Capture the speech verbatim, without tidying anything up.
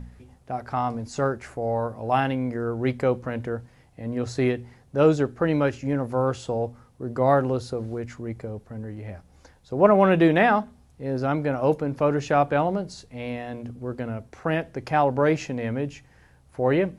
dot com and search for aligning your Ricoh printer, and you'll see it. Those are pretty much universal regardless of which Ricoh printer you have. So what I want to do now is I'm going to open Photoshop Elements, and we're going to print the calibration image for you.